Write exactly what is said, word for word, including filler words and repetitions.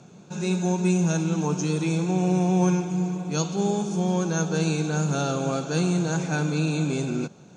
يكذب بها المجرمون يطوفون بينها وبين حميم